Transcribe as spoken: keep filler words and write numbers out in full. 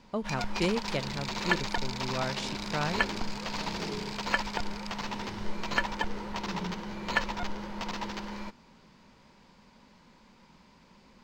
"Oh, how big and how beautiful you are," she cried.